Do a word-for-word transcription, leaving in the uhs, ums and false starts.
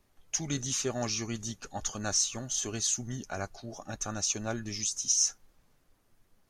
Tous les différends juridiques entre nations seraient soumis à la Cour internationale de justice.